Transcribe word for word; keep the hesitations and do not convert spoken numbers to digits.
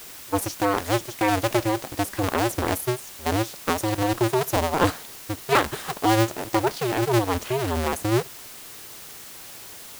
Was ich da richtig geil entwickelt habe, das kam alles meistens, wenn ich außerhalb meiner Komfortzone war. Ja, und äh, da wollte ich euch einfach mal daran teilhaben lassen.